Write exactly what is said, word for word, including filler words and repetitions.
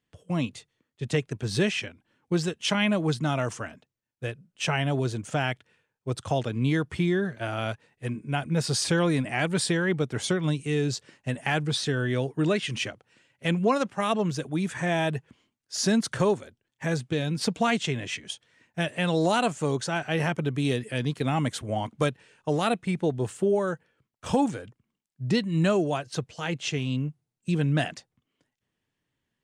point to take the position was that China was not our friend, that China was, in fact, what's called a near peer, uh, and not necessarily an adversary, but there certainly is an adversarial relationship. And one of the problems that we've had since COVID has been supply chain issues. And, and a lot of folks, I, I happen to be a, an economics wonk, but a lot of people before COVID didn't know what supply chain even meant.